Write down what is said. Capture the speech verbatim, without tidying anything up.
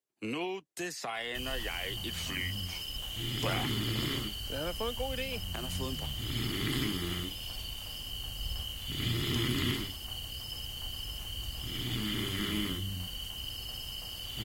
Nu designer jeg et fly. Ja. Han har fået en god idé. Han har fået en par.